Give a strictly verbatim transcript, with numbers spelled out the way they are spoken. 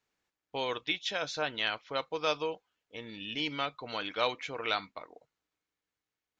Por dicha hazaña fue apodado en Lima como "El Gaucho Relámpago".